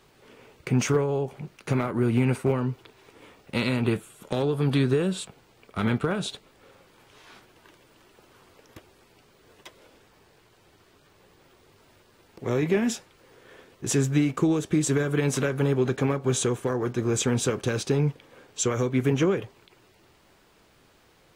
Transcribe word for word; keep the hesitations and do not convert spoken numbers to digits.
control, come out real uniform. And if all of them do this, I'm impressed. Well, you guys, this is the coolest piece of evidence that I've been able to come up with so far with the glycerin soap testing, so I hope you've enjoyed.